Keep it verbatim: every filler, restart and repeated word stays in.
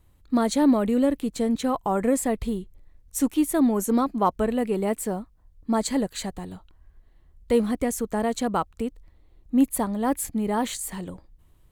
माझ्या मॉड्यूलर किचनच्या ऑर्डरसाठी चुकीचं मोजमाप वापरलं गेल्याचं माझ्या लक्षात आलं, तेव्हा त्या सुताराच्या बाबतीत मी चांगलाच निराश झालो.